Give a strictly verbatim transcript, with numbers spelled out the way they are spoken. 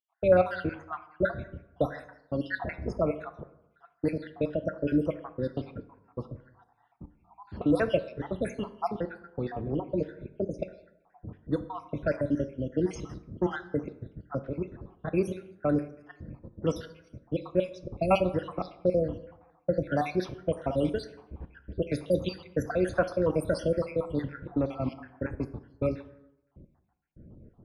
Pero los